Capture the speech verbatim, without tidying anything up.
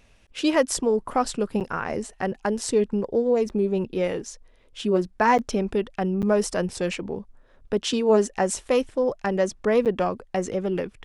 She had small cross-looking eyes and uncertain, always moving ears. She was bad-tempered and most unsociable, but she was as faithful and as brave a dog as ever lived.